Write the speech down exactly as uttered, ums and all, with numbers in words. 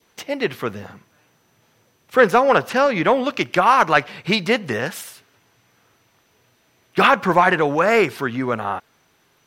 intended for them. Friends, I want to tell you, don't look at God like he did this. God provided a way for you and I.